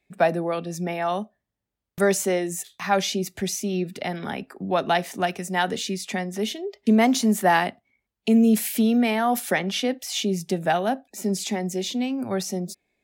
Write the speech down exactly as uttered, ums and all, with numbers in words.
by the world as male versus how she's perceived and like what life like is now that she's transitioned. She mentions that in the female friendships she's developed since transitioning or since